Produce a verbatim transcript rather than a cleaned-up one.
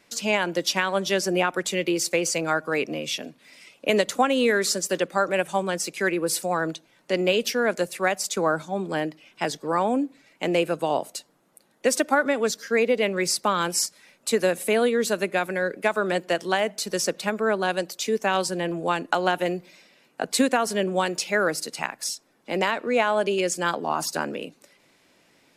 firsthand the challenges and the opportunities facing our great nation. In the twenty years since the Department of Homeland Security was formed, the nature of the threats to our homeland has grown and they've evolved. This department was created in response to the failures of the governor, government that led to the September eleventh, two thousand eleven, uh, two thousand one terrorist attacks. And that reality is not lost on me.